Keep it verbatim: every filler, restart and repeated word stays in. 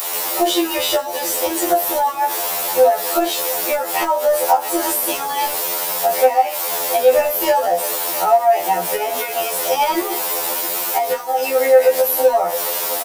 Pushing your shoulders into the floor. You're going to push your pelvis up to the ceiling. Okay? And you're going to feel this. All right, now bend your knees in and don't let your rear hit the floor.